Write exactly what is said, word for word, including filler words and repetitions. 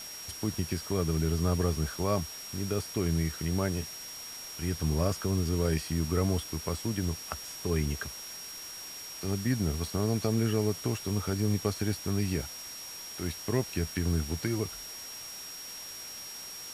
Спутники складывали разнообразный хлам, недостойный их внимания, при этом ласково называя сию громоздкую посудину отстойником. Что обидно, в основном там лежало то, что находил непосредственно я, то есть пробки от пивных бутылок,